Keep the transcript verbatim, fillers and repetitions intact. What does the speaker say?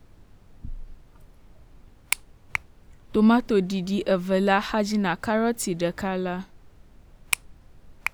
Tomato ɖiɖi eve le axadzi na karɔti ɖeka la.